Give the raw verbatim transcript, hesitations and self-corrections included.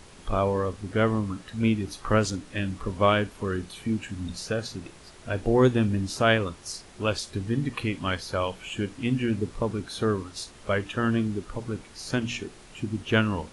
power of the government to meet its present and provide for its future necessities. I bore them in silence, lest to vindicate myself should injure the public service by turning the public censure to the general